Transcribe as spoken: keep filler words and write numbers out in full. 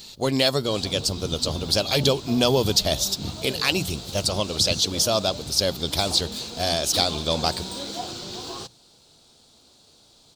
We're never going to get something that's one hundred percent. I don't know of a test in anything that's one hundred percent. So we saw that with the cervical cancer uh, scandal going back